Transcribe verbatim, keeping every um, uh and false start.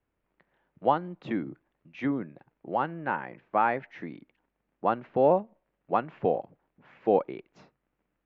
one two June one nine five three one four one four four eight.